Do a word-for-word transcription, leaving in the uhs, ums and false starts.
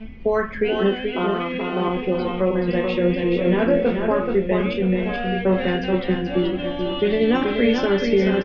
four treatment um, modules or programs I've showed you, and out of the four prevention programs, which is the, there's enough resource here